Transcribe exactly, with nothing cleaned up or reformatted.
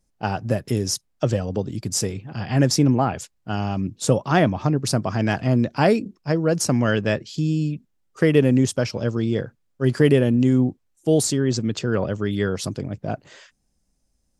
uh, that is available that you could see. Uh, and I've seen him live. Um, so I am one hundred percent behind that. And I, I read somewhere that he created a new special every year, or he created a new full series of material every year or something like that.